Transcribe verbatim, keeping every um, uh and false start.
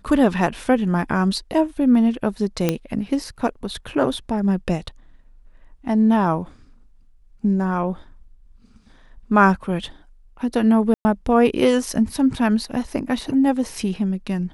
Could have had Fred in my arms every minute of the day, and his cot was close by my bed. And now, now, Margaret, I don't know where my boy is, and sometimes I think I shall never see him again.